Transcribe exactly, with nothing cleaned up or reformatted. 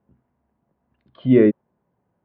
qui est